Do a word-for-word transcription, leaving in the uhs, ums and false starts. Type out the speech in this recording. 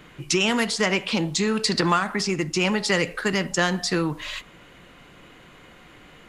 damage that it can do to democracy, the damage that it could have done to